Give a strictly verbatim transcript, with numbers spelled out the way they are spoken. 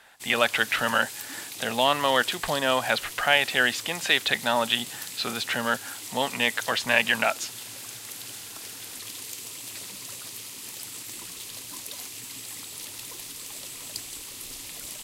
the electric trimmer. Their Lawnmower two point oh has proprietary skin-safe technology, so this trimmer won't nick or snag your nuts.